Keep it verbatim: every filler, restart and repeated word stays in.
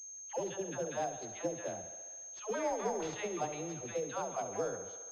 Most independent Baptists get that. So we won't know we're saved by means of faith, not by works.